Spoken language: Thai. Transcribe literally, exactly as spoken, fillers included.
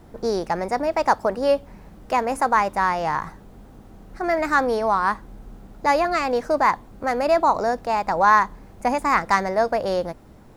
อีกอะมันจะไม่ไปกับคนที่แกไม่สบายใจอะทำไมมันทำงี้วะแล้วยังไงอันนี้คือแบบมันไม่ได้บอกเลิกแกแต่ว่าจะให้สถานการณ์มันเลิกไปเอง